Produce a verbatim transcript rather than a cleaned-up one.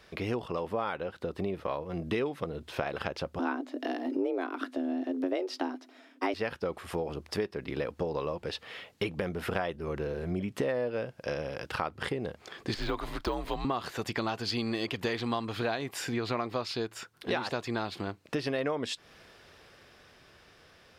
Heel geloofwaardig dat in ieder geval een deel van het veiligheidsapparaat uh, niet meer achter uh, het bewind staat. Hij zegt ook vervolgens op Twitter, die Leopoldo Lopez, ik ben bevrijd door de militairen, uh, het gaat beginnen. Dus het is ook een vertoon van macht, dat hij kan laten zien, ik heb deze man bevrijd, die al zo lang vastzit. En ja, nu staat hij naast me. Het is een enorme... St-